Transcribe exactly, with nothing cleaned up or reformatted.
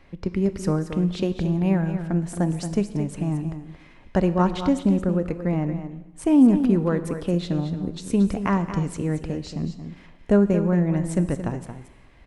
to be absorbed in shaping an arrow from the slender stick in his hand, but he watched his neighbor with a grin, saying a few words occasionally which seemed to add to his irritation, though they were in a sympathize.